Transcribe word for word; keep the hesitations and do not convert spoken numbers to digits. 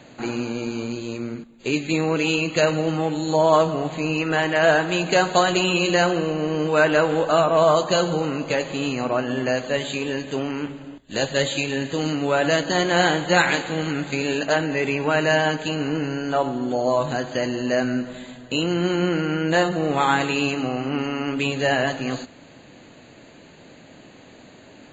إذ يريكهم الله في منامك قليلا ولو أراكهم كثيرا لفشلتم لفشلتم ولتنازعتم في الأمر ولكن الله سلم إنه عليم بذات الصدور.